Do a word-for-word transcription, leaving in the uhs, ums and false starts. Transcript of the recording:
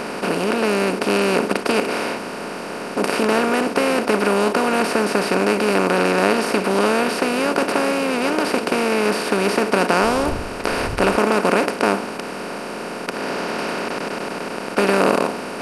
increíble que, porque finalmente te provoca una sensación de que en realidad él sí pudo haber seguido, ¿cachai? Viviendo si es que se hubiese tratado de la forma correcta. Pero